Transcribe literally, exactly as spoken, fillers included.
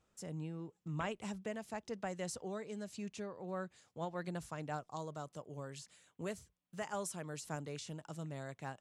and you might have been affected by this or in the future, or, well, we're going to find out all about the ors with the Alzheimer's Foundation of America